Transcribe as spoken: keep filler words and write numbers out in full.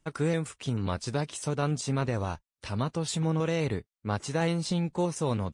楽園付近町田木曽団地までは、多摩都市モノレール、町田延伸構想の